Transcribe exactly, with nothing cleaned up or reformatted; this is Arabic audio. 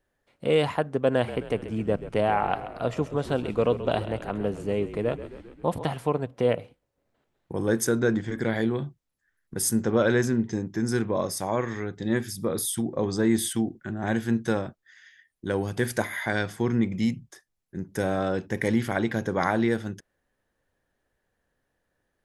إيه، حد بنى حتة جديدة بتاع، اشوف مثلا الايجارات بقى هناك عاملة ازاي وكده، وافتح الفرن بتاعي. والله تصدق دي فكرة حلوة. بس انت بقى لازم ت- تنزل بأسعار تنافس بقى السوق او زي السوق. انا عارف انت لو هتفتح فرن جديد، انت التكاليف عليك هتبقى عالية، فانت